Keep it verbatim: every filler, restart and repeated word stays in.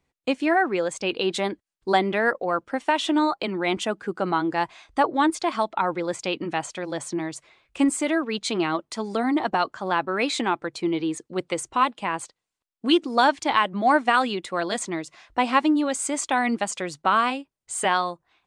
If you're a real estate agent, lender, or professional in Rancho Cucamonga that wants to help our real estate investor listeners, consider reaching out to learn about collaboration opportunities with this podcast. We'd love to add more value to our listeners by having you assist our investors buy, sell,